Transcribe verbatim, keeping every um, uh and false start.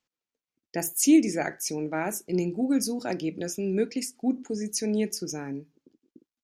Das Ziel dieser Aktion war es, in den Google-Suchergebnissen möglichst gut positioniert zu sein.